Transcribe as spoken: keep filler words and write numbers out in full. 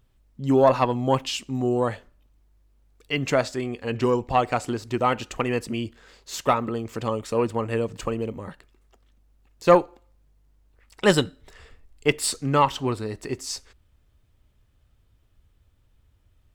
you all have a much more interesting and enjoyable podcast to listen to. There aren't just twenty minutes of me scrambling for time, because I always want to hit over the twenty minute mark. So, listen, it's not, what is it? It's, it's